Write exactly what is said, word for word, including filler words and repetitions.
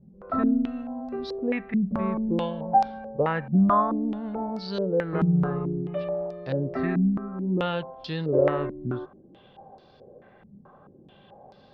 Two sleepy people by dawn's early light, and too much in love to